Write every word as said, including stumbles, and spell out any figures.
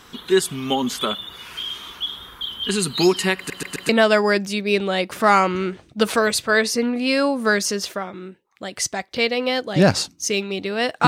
This monster. This is Bortek. In other words, you mean like from the first person view versus from like spectating it, like yes. seeing me do it?